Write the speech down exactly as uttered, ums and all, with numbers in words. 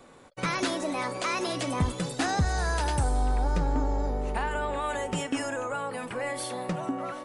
I need you now, I need you now.